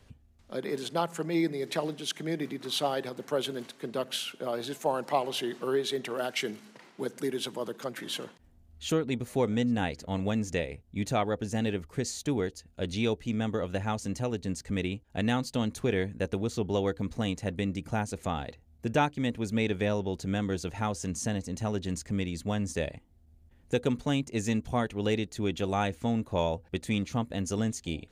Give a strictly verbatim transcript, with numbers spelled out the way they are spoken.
It is not for me and the intelligence community to decide how the President conducts uh, his foreign policy or his interaction with leaders of other countries, sir. Shortly before midnight on Wednesday, Utah Representative Chris Stewart, a G O P member of the House Intelligence Committee, announced on Twitter that the whistleblower complaint had been declassified. The document was made available to members of House and Senate Intelligence Committees Wednesday. The complaint is in part related to a July phone call between Trump and Zelensky,